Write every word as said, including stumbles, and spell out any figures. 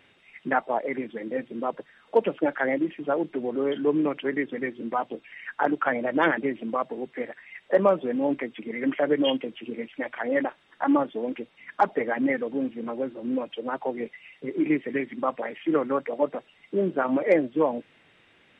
lapha elizweni leZimbabwe. Kodwa singakhangelisisa udubo lomnotho welizwe leZimbabwe alukhangela nangale Zimbabwe kuphela, emazweni wonke jikelele, emhlabeni wonke jikelele singakhangela amazwe wonke abhekane lobunzima kwezomnotho. Ngakho ke ilizwe leZimbabwe ayisilo lodwa, kodwa inzamo enziwa